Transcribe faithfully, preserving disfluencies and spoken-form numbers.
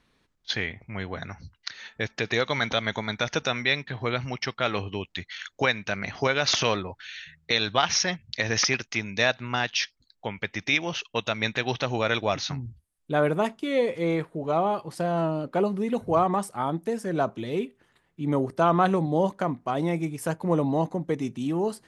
Sí, muy bueno. Este, te iba a comentar, me comentaste también que juegas mucho Call of Duty. Cuéntame, ¿juegas solo el base, es decir, Team Deathmatch competitivos, o también te gusta jugar el Warzone? Mm. La verdad es que eh, jugaba, o sea, Call of Duty lo jugaba más antes en la Play y me gustaba más los modos campaña que quizás como los modos competitivos.